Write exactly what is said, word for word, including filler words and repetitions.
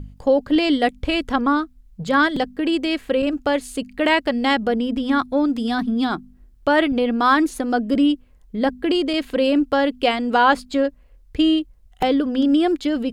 खोखले लट्ठे थमां जां लकड़ी दे फ्रेम पर सिक्कड़ै कन्नै बनी दियां होंदियां हियां, पर निर्माण समग्गरी लकड़ी दे फ्रेम पर कैनवास च, फ्ही एल्युमीनियम च विकसित होई।